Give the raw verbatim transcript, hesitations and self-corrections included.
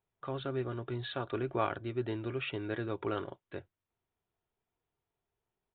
Cosa avevano pensato le guardie vedendolo scendere dopo la notte?